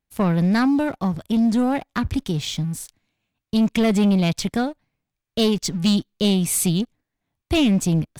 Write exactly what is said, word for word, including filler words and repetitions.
for a number of indoor applications, including electrical, H V A C, painting